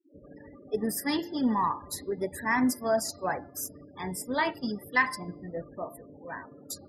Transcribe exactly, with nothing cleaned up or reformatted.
It was faintly marked with the transverse stripes and slightly flattened from the perfect round.